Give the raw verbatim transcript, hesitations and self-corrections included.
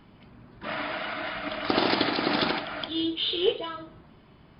第十章